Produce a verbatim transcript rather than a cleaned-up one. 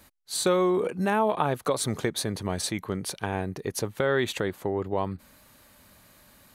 So now I've got some clips into my sequence, and it's a very straightforward one.